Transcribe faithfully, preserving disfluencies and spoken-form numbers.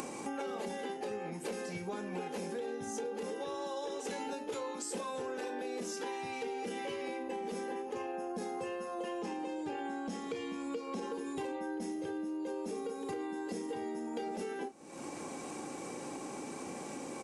Now the fifty-one with invisible walls and the ghosts won't let me sleep.